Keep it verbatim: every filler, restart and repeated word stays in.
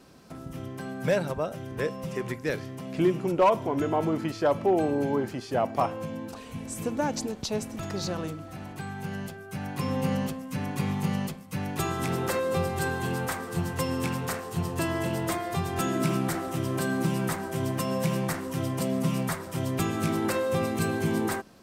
Merhaba ve tebrikler. Klinikum Doktor, my mamy ficha po i ficha pa. Srdačne čestitke želim.